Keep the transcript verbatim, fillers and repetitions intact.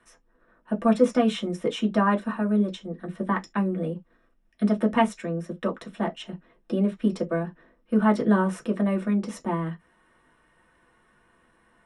her protestations that she died for her religion and for that only, and of the pesterings of Doctor Fletcher, Dean of Peterborough, who had at last given over in despair.